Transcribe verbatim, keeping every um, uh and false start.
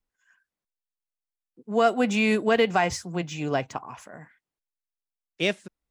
What would you, what advice would you like to offer? If